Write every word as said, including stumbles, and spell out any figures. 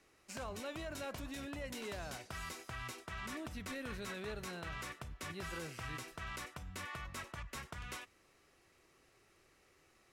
Жал, наверное, от удивления. Ну, теперь уже, наверное, не дрожит.